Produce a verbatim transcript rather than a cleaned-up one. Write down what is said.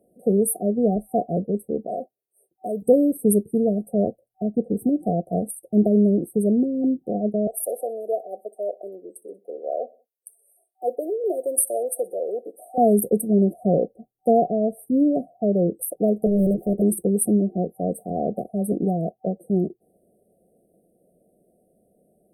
Pace I V F for egg retrieval. By day, she's a pediatric occupational therapist, and by night, she's a mom, blogger, social media advocate, and YouTube guru. I bring you Megan's story today because it's one of hope. There are a few heartaches, like the one of holding space in your heart for a child that hasn't yet or can't